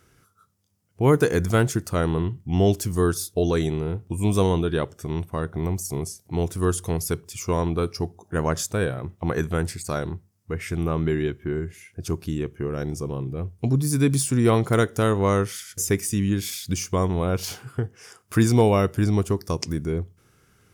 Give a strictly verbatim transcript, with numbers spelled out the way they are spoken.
Bu arada Adventure Time'ın Multiverse olayını uzun zamandır yaptığının farkında mısınız? Multiverse konsepti şu anda çok revaçta ya. Ama Adventure Time başından beri yapıyor. Çok iyi yapıyor aynı zamanda. Bu dizide bir sürü yan karakter var. Seksi bir düşman var. Prisma var. Prisma çok tatlıydı.